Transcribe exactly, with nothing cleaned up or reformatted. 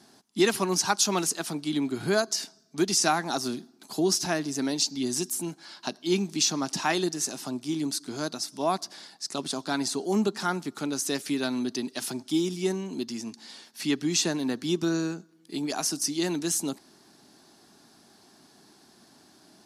Jeder von uns hat schon mal das Evangelium gehört, würde ich sagen, also ein Großteil dieser Menschen, die hier sitzen, hat irgendwie schon mal Teile des Evangeliums gehört. Das Wort ist, glaube ich, auch gar nicht so unbekannt. Wir können das sehr viel dann mit den Evangelien, mit diesen vier Büchern in der Bibel irgendwie assoziieren und wissen,